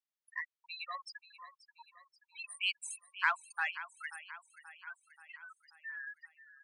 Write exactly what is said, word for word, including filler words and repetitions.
It's outside.